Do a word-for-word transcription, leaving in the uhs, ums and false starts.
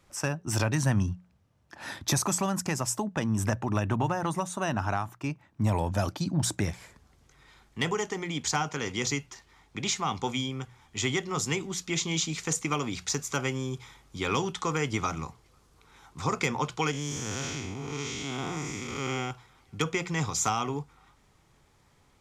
z řady zemí. Československé zastoupení zde podle dobové rozhlasové nahrávky mělo velký úspěch. Nebudete, milí přátelé, věřit, když vám povím, že jedno z nejúspěšnějších festivalových představení je Loutkové divadlo. V horkém odpolední do pěkného sálu